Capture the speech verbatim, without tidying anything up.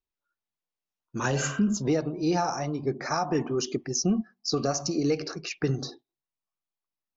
Meistens werden eher einige Kabel durchgebissen, so dass die Elektrik spinnt.